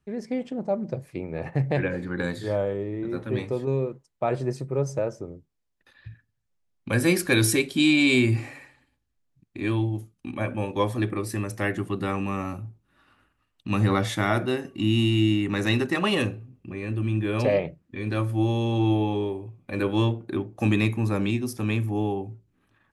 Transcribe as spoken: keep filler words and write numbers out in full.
Tem vezes que a gente não tá muito afim, né? Verdade, E verdade. aí tem Exatamente. todo parte desse processo, né? Mas é isso, cara. Eu sei que eu. mas, Bom, igual eu falei pra você mais tarde, eu vou dar uma, uma relaxada. E... Mas ainda tem amanhã. Amanhã, domingão. Sim. Eu ainda vou. Ainda vou. Eu combinei com os amigos também. Vou.